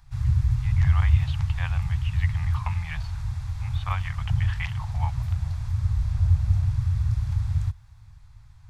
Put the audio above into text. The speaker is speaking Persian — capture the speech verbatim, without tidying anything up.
یه جورایی حس میکردم به چیزی که میخوام میرسم. اون سال یه رتبه خیلی خوبا بود.